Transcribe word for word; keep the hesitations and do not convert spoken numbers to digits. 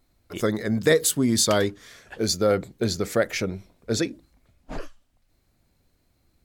thing, and that's where you say is the is the fraction, is he?